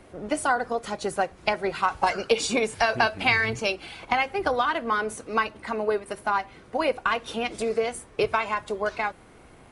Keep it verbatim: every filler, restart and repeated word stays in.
This article touches like every hot button issues of, of parenting, and I think a lot of moms might come away with the thought, boy, if I can't do this, if I have to work out